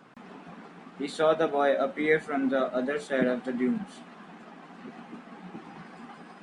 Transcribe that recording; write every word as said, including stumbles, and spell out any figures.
He saw the boy appear from the other side of the dunes.